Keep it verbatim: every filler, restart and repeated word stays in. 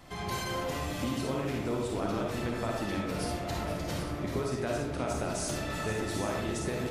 He's honoring those who are not even party members, because he doesn't trust us. That is why he established